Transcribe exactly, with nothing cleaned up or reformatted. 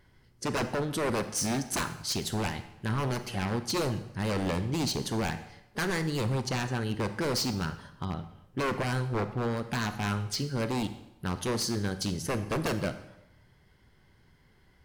这个工作的职掌写出来，然后呢条件还有能力写出来，当然你也会加上一个个性嘛，啊，乐观、活泼、大方、亲和力，然后做事呢谨慎等等的。